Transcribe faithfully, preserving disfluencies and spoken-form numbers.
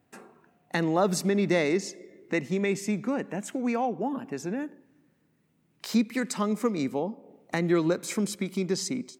and loves many days, that he may see good. That's what we all want, isn't it? Keep your tongue from evil and your lips from speaking deceit.